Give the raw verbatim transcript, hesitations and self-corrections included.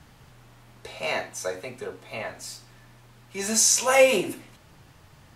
Pants. I think they're pants. He's a slave!